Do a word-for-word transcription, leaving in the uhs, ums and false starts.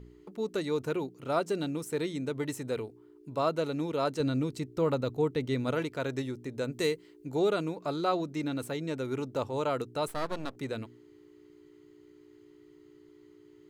ರಜಪೂತ ಯೋಧರು ರಾಜನನ್ನು ಸೆರೆಯಿಂದ ಬಿಡಿಸಿದರು. ಬಾದಲನು ರಾಜನನ್ನು ಚಿತ್ತೋಡದ ಕೋಟೆಗೆ ಮರಳಿ ಕರೆದೊಯ್ಯುತ್ತಿದ್ದಂತೆ ಗೋರನು ಅಲ್ಲಾವುದ್ದೀನನ ಸೈನ್ಯದ ವಿರುದ್ಧ ಹೋರಾಡುತ್ತಾ ಸಾವನ್ನಪ್ಪಿದನು.